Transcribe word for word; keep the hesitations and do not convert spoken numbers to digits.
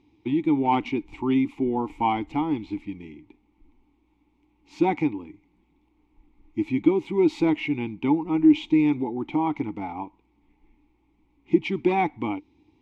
You can watch it three, four, five times if you need. Secondly, if you go through a section and don't understand what we're talking about, hit your back button.